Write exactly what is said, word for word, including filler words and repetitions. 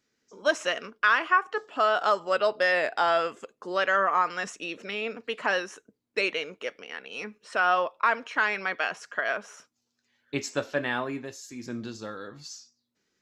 Listen, I have to put a little bit of glitter on this evening because they didn't give me any. So I'm trying my best, Chris. It's the finale this season deserves.